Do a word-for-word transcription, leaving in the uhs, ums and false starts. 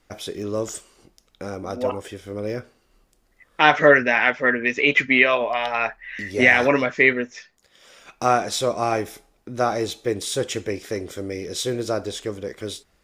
absolutely love. Um, I don't wow. know if you're familiar. I've heard of that. I've heard of it. It's H B O. Uh, yeah. yeah, one of my favorites. Uh, so I've that has been such a big thing for me as soon as I discovered it, because